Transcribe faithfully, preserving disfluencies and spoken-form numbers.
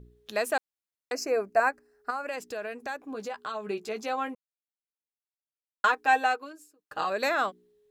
फाटल्या सप्तकाच्या शेवटाक हांव रेस्टॉरंटांत म्हजें आवडीचें जेवण ताका लागून सुखावलें हांव.